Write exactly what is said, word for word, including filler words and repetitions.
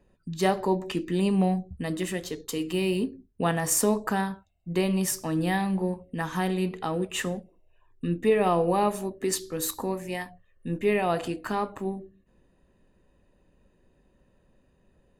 Jacob Kiplimo na Joshua Cheptegei, wanasoka Dennis Onyango na Khalid Aucho, mpira wa wavu Peace Proscovia, mpira wa kikapu